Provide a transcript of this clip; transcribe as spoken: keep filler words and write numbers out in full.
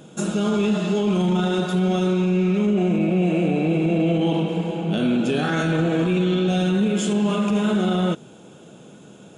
تستوي الظلمات والنور أم جعلوا لله شركاء